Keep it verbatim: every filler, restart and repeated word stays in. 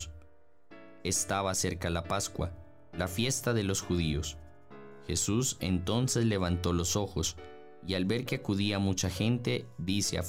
Estaba cerca la Pascua, la fiesta de los judíos. Jesús entonces levantó los ojos, y al ver que acudía mucha gente, dice a